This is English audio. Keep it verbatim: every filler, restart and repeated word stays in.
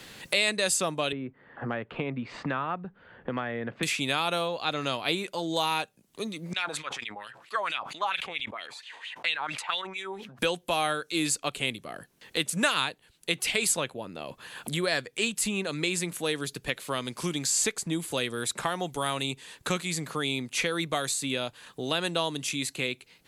And as somebody, am I a candy snob? Am I an aficionado? I don't know. I eat a lot, not as much anymore. Growing up, a lot of candy bars. And I'm telling you, Built Bar is a candy bar. It's not. It tastes like one, though. You have eighteen amazing flavors to pick from, including six new flavors: caramel brownie, cookies and cream, cherry barcia, lemon almond cheesecake,